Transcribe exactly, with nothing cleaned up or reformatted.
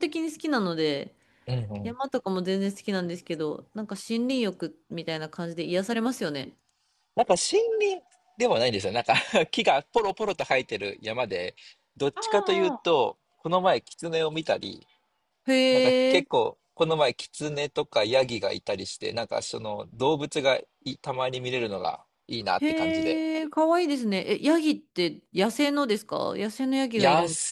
的に好きなので、うんうん。山とかも全然好きなんですけど、なんか森林浴みたいな感じで癒されますよね。なんか森林ではないんですよ。なんか木がポロポロと生えてる山で、どっちかというあと、この前キツネを見たり、あ、なんかへえ、結構、この前キツネとかヤギがいたりして、なんかその動物がいたまに見れるのがいいなって感じで。へえ、かわいいですね。え、ヤギって野生のですか？野生のヤギがい野るんです